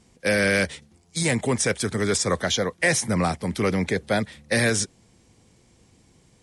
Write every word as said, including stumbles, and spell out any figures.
e, ilyen koncepcióknak az összerakásáról. Ezt nem látom tulajdonképpen, ehhez